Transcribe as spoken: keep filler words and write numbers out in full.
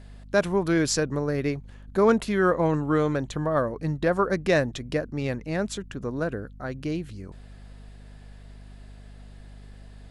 "That will do," said Milady. "Go into your own room, and tomorrow endeavor again to get me an answer to the letter I gave you."